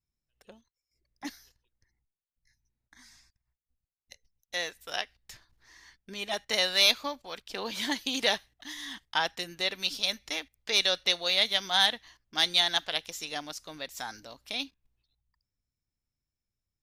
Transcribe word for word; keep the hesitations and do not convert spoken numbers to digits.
Pero- Exacto. Mira, te dejo porque voy a ir a, a atender mi gente, pero te voy a llamar mañana para que sigamos conversando, ¿ok?